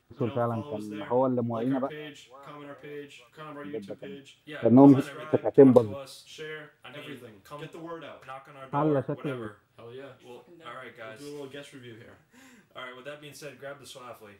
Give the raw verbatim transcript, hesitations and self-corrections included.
فعلا كان هو اللي موالينا بقى كانهم سكتين برضه على شكل. Hell yeah. Well, all right, guys. We'll do a little guest review here. All right, with that being said, grab the Swafley.